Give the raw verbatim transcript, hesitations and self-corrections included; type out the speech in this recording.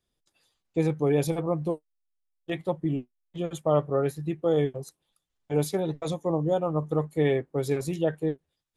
que se podría hacer pronto un proyecto piloto para probar este tipo de videos, pero es que en el caso colombiano no creo que pues sea así, ya que